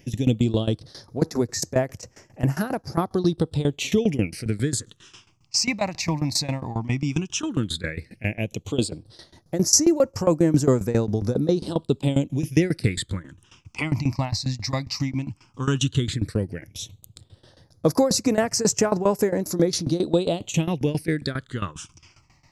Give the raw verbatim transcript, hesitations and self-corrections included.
is going to be like, what to expect, and how to properly prepare children for the visit. See about a children's center or maybe even a children's day at the prison, and see what programs are available that may help the parent with their case plan, parenting classes, drug treatment, or education programs. Of course, you can access Child Welfare Information Gateway at child welfare dot gov.